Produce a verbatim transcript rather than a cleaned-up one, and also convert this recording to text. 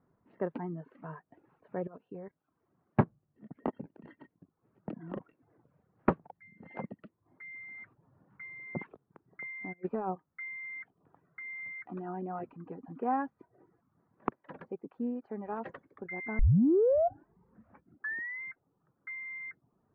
Just gotta find the spot. It's right out here. Oh. There we go. And now I know I can give it some gas. Take the key, turn it off, put it back on.